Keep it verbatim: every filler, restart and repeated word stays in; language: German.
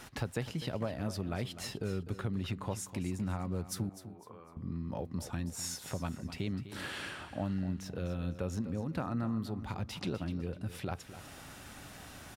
tatsächlich aber eher so leicht äh, bekömmliche Kost gelesen habe zu ähm, Open Science verwandten Themen. Und äh, da sind mir unter anderem so ein paar Artikel reingeflattert.